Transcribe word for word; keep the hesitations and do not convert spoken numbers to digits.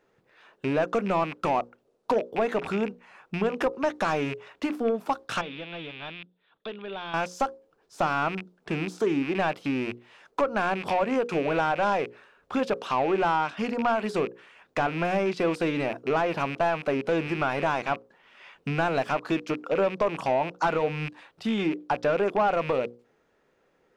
แล้วก็นอนกอดกกไว้กับพื้นเหมือนกับแม่ไก่ที่ฟูมฟักไข่ยังไงอย่างนั้นเป็นเวลาสักสามถึงสี่วินาทีก็นานพอที่จะถ่วงเวลาได้เพื่อจะเผาเวลาให้ได้มากที่สุดกันไม่ให้เชลซีเนี่ยไล่ทำแต้มตีตื้นขึ้นมาให้ได้ครับนั่นแหละครับคือจุดเริ่มต้นของอารมณ์ที่อาจจะเรียกว่าระเบิด